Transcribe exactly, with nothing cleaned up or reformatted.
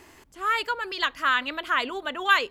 ใช่ก็มันมีหลักฐานไงมันถ่ายรูปมาด้วย